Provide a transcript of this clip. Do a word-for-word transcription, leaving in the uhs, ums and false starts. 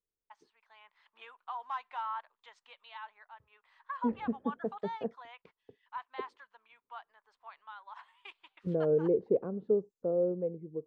We clan. Mute. Oh my god. Just get me out of here. Unmute. I hope you have a wonderful day. Click. I've mastered the mute button at this point in my life. No, literally. I'm sure so many people